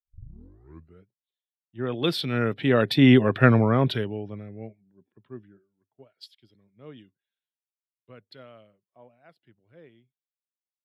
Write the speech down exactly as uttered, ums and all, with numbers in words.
but you're a listener of P R T or Paranormal Roundtable, then I won't approve your request because I don't know you. But uh, I'll ask people, hey,